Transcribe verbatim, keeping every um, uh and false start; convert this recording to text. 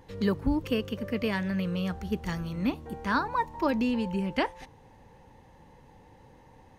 ලොකු කේක් එකකට යන්න නෙමෙයි අපි හිතන් ඉන්නේ. ඉතාමත් පොඩි විදිහට